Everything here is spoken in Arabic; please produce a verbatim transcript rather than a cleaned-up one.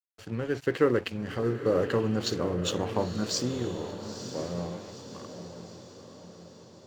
في دماغي الفكرة لكنّي حابب أكوّن نَفْسي الأول بصراحة بنَفْسي و و